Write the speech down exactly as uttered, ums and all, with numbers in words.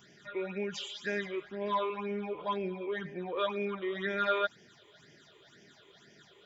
الشيطان يخوف أولياءه